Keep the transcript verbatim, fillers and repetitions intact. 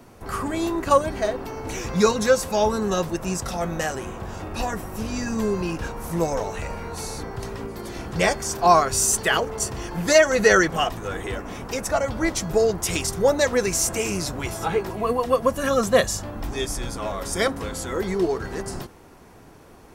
cream-colored head, you'll just fall in love with these Carmelli, perfumey floral hairs. Next, our stout, very, very popular here. It's got a rich, bold taste, one that really stays with you. Uh, hey, what, what, what the hell is this? This is our sampler, sir. You ordered it.